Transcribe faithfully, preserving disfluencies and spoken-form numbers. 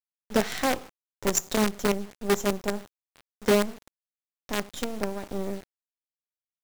the height is twentieth December. Then touching the white area.